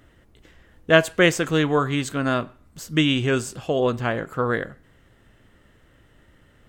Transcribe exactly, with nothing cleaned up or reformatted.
That's basically where he's going to be his whole entire career.